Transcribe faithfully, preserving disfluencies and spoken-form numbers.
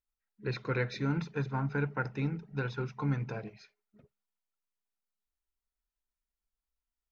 Les correccions es van fer partint dels seus comentaris.